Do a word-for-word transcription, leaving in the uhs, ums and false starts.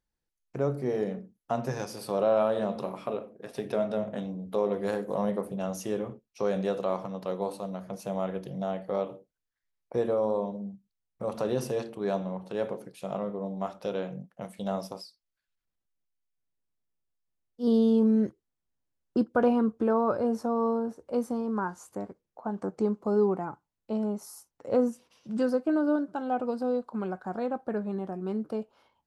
Creo que antes de asesorar a alguien o trabajar estrictamente en todo lo que es económico financiero, yo hoy en día trabajo en otra cosa, en una agencia de marketing, nada que ver, pero mm, me gustaría seguir estudiando, me gustaría perfeccionarme con un máster en, en finanzas. Y, y por ejemplo, esos, ese máster, ¿cuánto tiempo dura? Es, es, yo sé que no son tan largos, obvio, como la carrera, pero generalmente